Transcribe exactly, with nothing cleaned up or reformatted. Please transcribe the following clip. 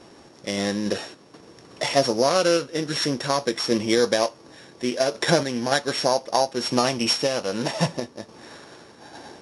and it has a lot of interesting topics in here about the upcoming Microsoft Office ninety-seven.